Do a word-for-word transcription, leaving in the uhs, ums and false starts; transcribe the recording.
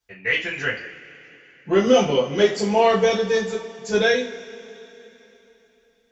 and Nathan Drake. Remember, make tomorrow better than today.